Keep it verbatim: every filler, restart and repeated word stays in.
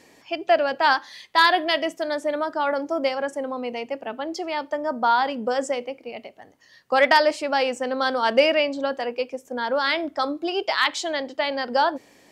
Hit తర్వాత తారక్ నటిస్తున్న cinema కావడంతో దేవర సినిమా మీద అయితే ప్రపంచవ్యాప్తంగా భారీ బజ్ అయితే క్రియేట్ అయిపోయింది. కొరటాల శివ ఈ సినిమాను అదే రేంజ్ లో తెరకెక్కిస్తున్నారు అండ్ కంప్లీట్ యాక్షన్ ఎంటర్టైనర్ గా